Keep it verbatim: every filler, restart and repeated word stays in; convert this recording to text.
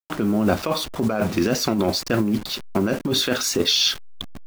simplement la force probable des ascendances thermiques en atmosphère sèche.